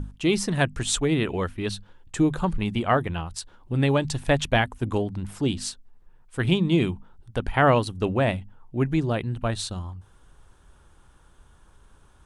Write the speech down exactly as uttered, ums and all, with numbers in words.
Jason had persuaded Orpheus to accompany the Argonauts when they went to fetch back the Golden Fleece, for he knew that the perils of the way would be lightened by song.